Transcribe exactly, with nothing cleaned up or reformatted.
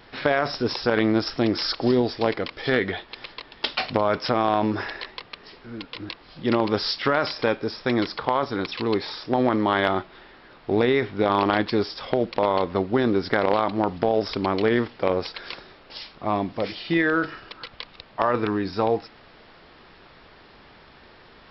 fastest setting, this thing squeals like a pig. But, um, you know, the stress that this thing is causing, it's really slowing my uh, lathe down. I just hope uh, the wind has got a lot more balls than my lathe does. Um, but here are the results.